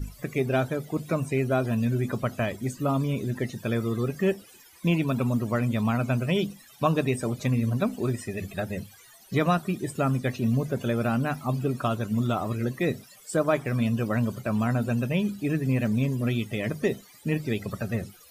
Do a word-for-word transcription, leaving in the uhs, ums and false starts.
க்கு எதிராக குற்றம் செய்ததாக நிரூபிக்கப்பட்ட இஸ்லாமிய எதிர்க்கட்சித் தலைவர் ஒருவருக்கு நீதிமன்றம் ஒன்று வழங்கிய மரண தண்டனையை வங்கதேச உச்சநீதிமன்றம் உறுதி செய்திருக்கிறது. ஜமாத்தி இஸ்லாமி கட்சியின் மூத்த தலைவரான அப்துல் காதர் முல்லா அவர்களுக்கு செவ்வாய்க்கிழமை என்று வழங்கப்பட்ட மரண தண்டனை இறுதி நேர மேன்முறையீட்டை அடுத்து நிறுத்தி வைக்கப்பட்டது.